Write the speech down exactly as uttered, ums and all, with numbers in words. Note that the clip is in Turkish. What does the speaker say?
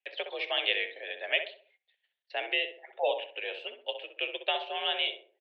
metre koşman gerekiyor demek. Sen bir tempo oturtturuyorsun. Oturtturduktan sonra hani